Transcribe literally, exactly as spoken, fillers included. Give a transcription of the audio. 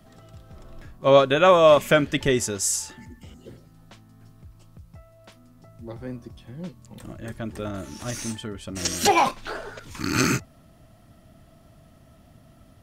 Och det där var femtio cases. Varför inte kan ja, jag kan inte item sourcen. Fuck!